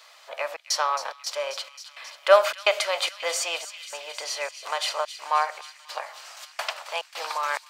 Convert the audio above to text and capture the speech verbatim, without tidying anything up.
every song on stage. Don't forget to enjoy this evening. You deserve much love, Mark Knopfler. Thank you, Mark.